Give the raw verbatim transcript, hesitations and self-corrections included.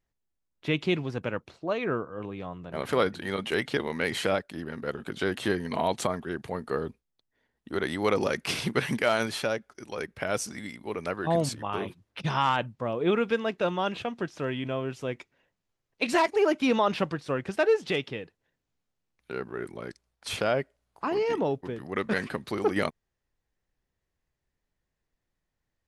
J-Kidd was a better player early on than And I feel like, you know, J-Kidd would make Shaq even better because J-Kidd, you know, all-time great point guard. You would have, you would have like, you would have gotten Shaq like passes you would have never Oh conceived my of. God, bro. It would have been like the Iman Shumpert story, you know, it's like exactly like the Iman Shumpert story, because that is J-Kidd. Yeah, but like Shaq I would am be would, open. would have been completely